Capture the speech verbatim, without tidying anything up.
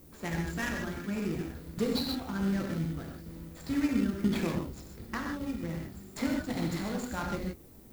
Sound satellite radio, digital audio input, steering wheel controls, alloy rims, tilt and telescopic